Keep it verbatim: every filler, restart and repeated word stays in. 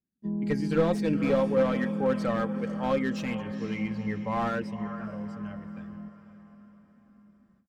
Because these are also going to be all where all your chords are with all your changes, whether you're using your bars and your pedals and everything.